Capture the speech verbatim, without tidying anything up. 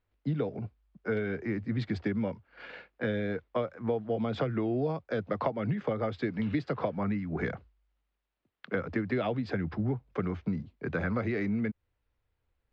i loven, øh, det vi skal stemme om, øh, og hvor, hvor man så lover, at der kommer en ny folkeafstemning, hvis der kommer en E U her. Og det, det afviser han jo pure fornuften i, da han var herinde, men